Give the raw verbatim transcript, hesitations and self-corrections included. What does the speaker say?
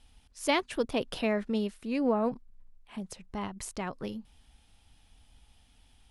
"Sanch will take care of me if you won't," answered Babs stoutly.